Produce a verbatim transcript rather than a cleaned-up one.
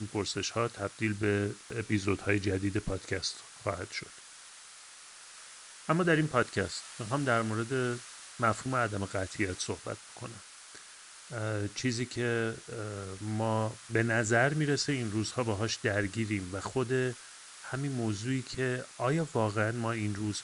این پرسش ها تبدیل به اپیزودهای جدید پادکست خواهد شد. اما در این پادکست میخوام در مورد مفهوم عدم قطعیت صحبت بکنم. چیزی که ما به نظر میرسه این روزها باهاش درگیریم و خود همین موضوعی که آیا واقعا ما این روزها